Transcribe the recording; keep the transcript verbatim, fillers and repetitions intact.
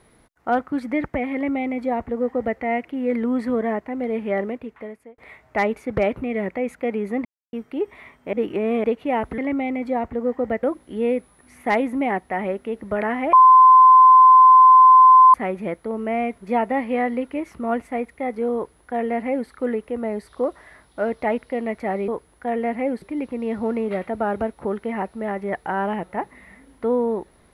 और कुछ देर पहले मैंने जो आप लोगों को बताया कि ये लूज़ हो रहा था, मेरे हेयर में ठीक तरह से टाइट से बैठ नहीं रहा था, इसका रीज़न क्योंकि देखिए आप पहले मैंने जो आप लोगों को बताओ ये साइज़ में आता है कि एक बड़ा है साइज़ है, तो मैं ज़्यादा हेयर लेके स्मॉल साइज़ का जो कर्लर है उसको लेके मैं उसको टाइट करना चाह रही हूँ कर्लर है उसकी, लेकिन ये हो नहीं रहा था, बार बार खोल के हाथ में आ जा आ रहा था। तो